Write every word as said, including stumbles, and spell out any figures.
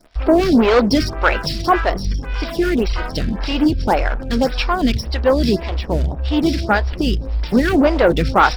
four-wheel disc brakes, compass, security system, C D player, electronic stability control, heated front seats, rear window defroster.